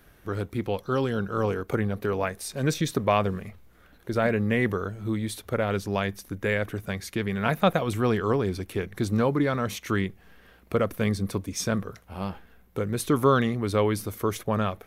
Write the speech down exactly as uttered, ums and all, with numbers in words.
Had people earlier and earlier putting up their lights. And this used to bother me because I had a neighbor who used to put out his lights the day after Thanksgiving. And I thought that was really early as a kid because nobody on our street put up things until December. Ah. But Mister Verney was always the first one up.